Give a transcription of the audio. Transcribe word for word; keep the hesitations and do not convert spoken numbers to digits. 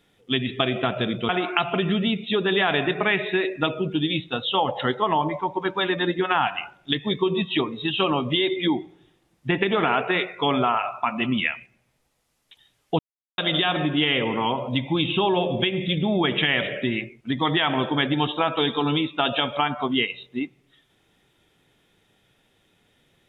le disparità territoriali a pregiudizio delle aree depresse dal punto di vista socio-economico come quelle meridionali, le cui condizioni si sono vie più deteriorate con la pandemia. ottanta miliardi di euro, di cui solo ventidue certi, ricordiamolo come ha dimostrato l'economista Gianfranco Viesti,